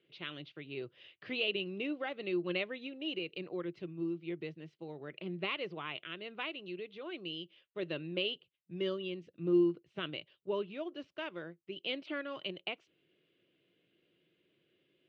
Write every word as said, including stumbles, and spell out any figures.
challenge for you, creating new revenue whenever you need it in order to move your business forward. And that is why I'm inviting you to join me for the Make Millions Move Summit. Well, you'll discover the internal and external